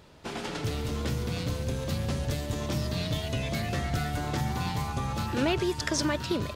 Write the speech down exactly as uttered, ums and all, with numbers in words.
Maybe it's because of my teammates.